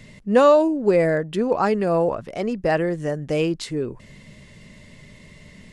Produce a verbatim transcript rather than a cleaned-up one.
Nowhere do I know of any better than they two.